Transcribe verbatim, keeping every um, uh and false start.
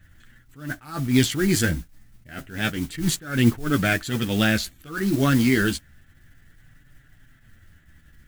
For an obvious reason. After having two starting quarterbacks over the last thirty-one years,